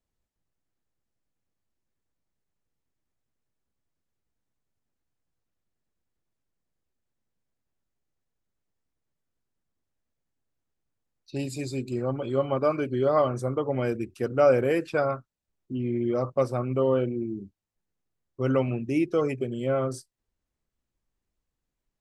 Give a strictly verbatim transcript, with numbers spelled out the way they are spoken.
Sí, sí, sí, que iban, iban matando y tú ibas avanzando como desde izquierda a derecha y ibas pasando el, pues, los munditos y tenías,